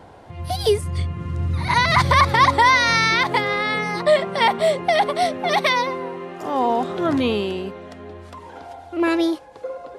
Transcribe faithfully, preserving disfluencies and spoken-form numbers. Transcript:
He's... Oh, honey. Mommy,